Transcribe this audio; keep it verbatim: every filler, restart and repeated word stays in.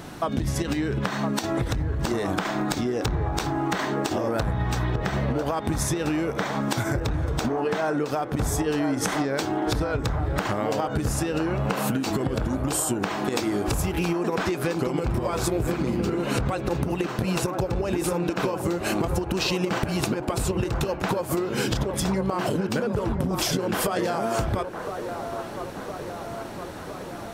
Ah mais sérieux. Yeah, yeah. Alright. Mon rap est sérieux. Montréal, le rap est sérieux ici, hein. Seul. Mon rap est sérieux. Flip comme un double saut. Sirio dans tes veines comme, comme un poison venimeux. Pas le temps pour les bises, encore moins les undercover. Ma photo chez les bises, mais pas sur les top covers. Je continue ma route, même dans le bout, je suis on fire. Pas